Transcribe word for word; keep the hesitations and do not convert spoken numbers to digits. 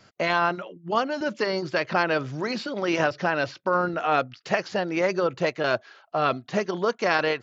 And one of the things that kind of recently has kind of spurred uh, Tech San Diego to take a um, take a look at it